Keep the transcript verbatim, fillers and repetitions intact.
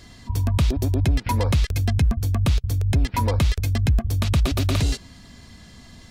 Última. Última.